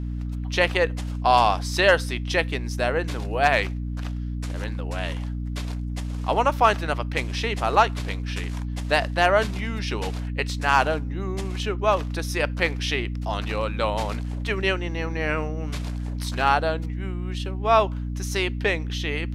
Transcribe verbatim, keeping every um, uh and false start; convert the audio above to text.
Check it. Oh, seriously, chickens, they're in the way. They're in the way. I want to find another pink sheep. I like pink sheep. They're, they're unusual. It's not unusual to see a pink sheep on your lawn. Do-no-no-no-no. It's not unusual to see pink sheep